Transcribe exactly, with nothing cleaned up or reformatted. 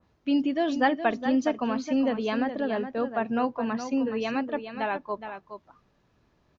vint-i-dos d'alt per quinze coma cinc de diàmetre del peu per nou coma cinc de diàmetre de la copa.